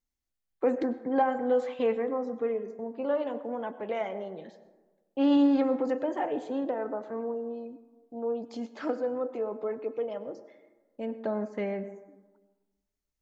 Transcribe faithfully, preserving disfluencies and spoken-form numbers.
Pues las, los jefes más superiores como que lo vieron como una pelea de niños. Y yo me puse a pensar y sí, la verdad fue muy, muy chistoso el motivo por el que peleamos. Entonces,